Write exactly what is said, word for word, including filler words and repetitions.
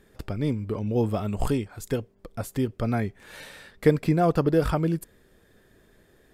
פנים באומרו ואנוכי אסתיר, אסתיר פניי. כן כינה אותה בדרך המיליץ